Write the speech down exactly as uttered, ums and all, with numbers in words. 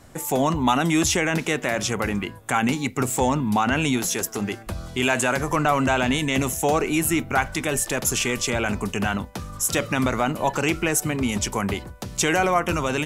Phone మనం use చేయడానికే తయారు చేయబడింది, కానీ ఇప్పుడు ఫోన్ మనల్ని యూజ్ చేస్తుంది. ఇలా జరగకుండా ఉండాలని నేను four easy practical steps share చేయాలనుకుంటున్నాను. స్టెప్ నెంబర్ వన్, ఒక రీప్లేస్మెంట్ని ఎంచుకోండి. చెడు అలవాటును వదిలి